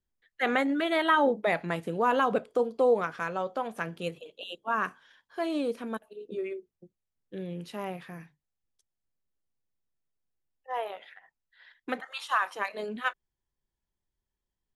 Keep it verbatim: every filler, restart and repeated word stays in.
แต่มันไม่ได้เล่าแบบหมายถึงว่าเล่าแบบตรงๆอะค่ะเราต้องสังเกตเห็นเองว่าเฮ้ยทำไมอยู่ๆอืมใช่ค่ะใช่ค่ะมันจะมีฉากฉากหนึ่งถ้า